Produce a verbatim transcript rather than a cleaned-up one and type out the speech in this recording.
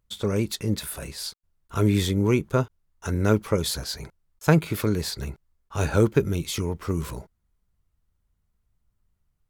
straight interface. I'm using Reaper and no processing. Thank you for listening. I hope it meets your approval.